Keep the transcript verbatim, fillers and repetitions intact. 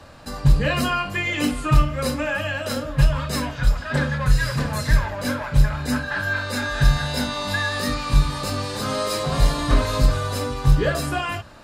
Can I be a stronger man? Yes, I